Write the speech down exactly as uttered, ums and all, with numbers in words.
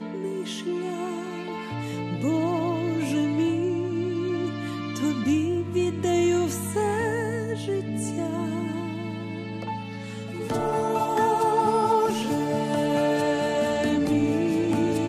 Мишлях, Боже мій, тобі віддаю все життя.